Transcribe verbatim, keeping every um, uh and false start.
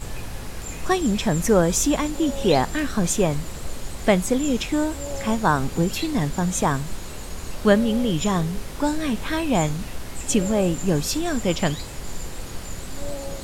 欢迎乘坐西安地铁二号线，本次列车开往潍区南方向。文明礼让，关爱他人，请为有需要的乘客。